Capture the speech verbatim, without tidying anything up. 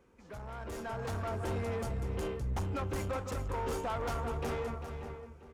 Gone in a limousine, no figure check out around.